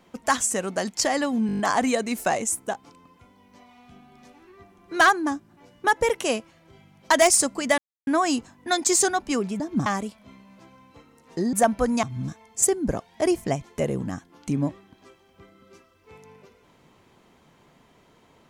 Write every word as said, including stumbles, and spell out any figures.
portassero dal cielo un'aria di festa. Mamma, ma perché adesso qui da noi non ci sono più gli dammari? La zampognamma sembrò riflettere un attimo.